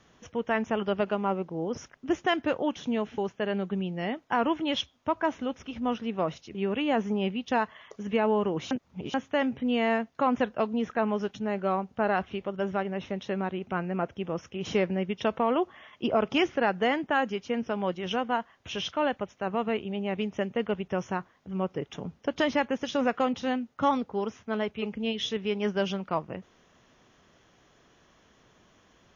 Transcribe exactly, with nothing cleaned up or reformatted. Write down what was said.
Współtańca ludowego Mały Głusk, występy uczniów z terenu gminy, a również pokaz ludzkich możliwości Jurija Ziniewicza z Białorusi. Następnie koncert ogniska muzycznego parafii pod wezwaniem Najświętszej Maryi Panny Matki Boskiej Siewnej w Wiczopolu i orkiestra dęta dziecięco-młodzieżowa przy Szkole Podstawowej imienia Wincentego Witosa w Motyczu. To część artystyczną zakończy konkurs na najpiękniejszy wieniec dożynkowy.